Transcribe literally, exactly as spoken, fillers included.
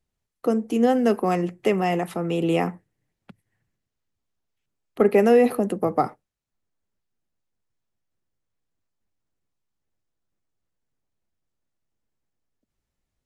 Continuando con el tema de la familia, ¿por qué no vives con tu papá?